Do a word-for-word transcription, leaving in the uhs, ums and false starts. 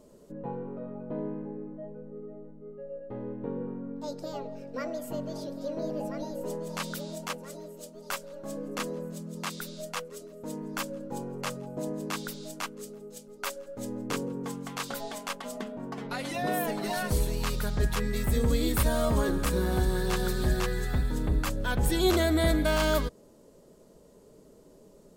Hey Cam, mommy said they should give me this piece. Tuliziwiza one time. Atina nenda